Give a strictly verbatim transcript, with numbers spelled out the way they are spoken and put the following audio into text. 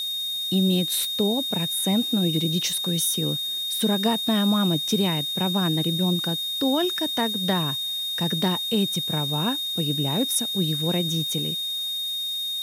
имеет стопроцентную юридическую силу. Суррогатная мама теряет права на ребенка только тогда, когда эти права появляются у его родителей.